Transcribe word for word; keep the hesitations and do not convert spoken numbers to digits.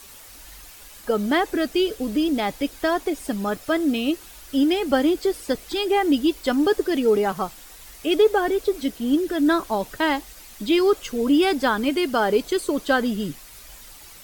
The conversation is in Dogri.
कम्मै प्रति उ'दी नैतिकता ते समर्पण ने इ'नें ब'रें च सच्चें गै मिगी चंभत करी ओड़ेआ हा। एह्दे बारे च जकीन करना औखा ऐ जे ओह् छोड़ियै जाने दे बारे च सोचा दी ही।